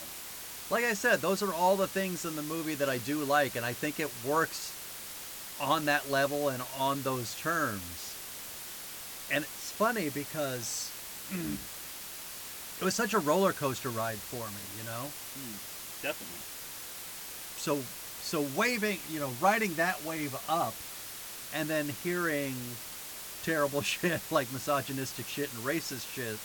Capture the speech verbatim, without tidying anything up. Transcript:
Like I said, those are all the things in the movie that I do like, and I think it works on that level and on those terms. And it's funny because it was such a roller coaster ride for me, you know? Mm, definitely. So, so waving, you know, riding that wave up, and then hearing terrible shit like misogynistic shit and racist shit